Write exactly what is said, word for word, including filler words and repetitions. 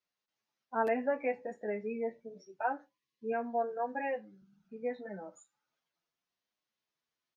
A l'est d'aquestes tres illes principals hi ha un bon nombre d'illes menors.